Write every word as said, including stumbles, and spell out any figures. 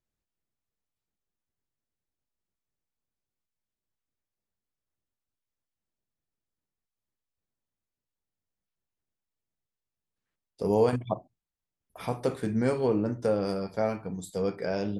طب هو انت حطك في دماغه، ولا انت فعلا كان مستواك اقل